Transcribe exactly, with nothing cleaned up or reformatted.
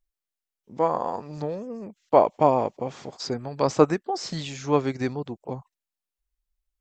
Ben non, pas, pas, pas forcément. Ben ça dépend si je joue avec des mods ou quoi.